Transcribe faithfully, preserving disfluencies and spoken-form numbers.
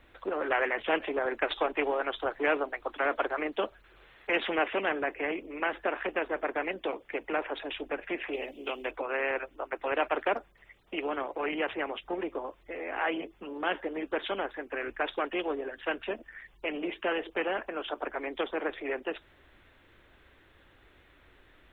la del ensanche y la del casco antiguo de nuestra ciudad, donde encontrar aparcamiento. Es una zona en la que hay más tarjetas de aparcamiento que plazas en superficie donde poder donde poder aparcar. Y bueno, hoy ya hacíamos público, eh, hay más de mil personas entre el casco antiguo y el ensanche en lista de espera en los aparcamientos de residentes.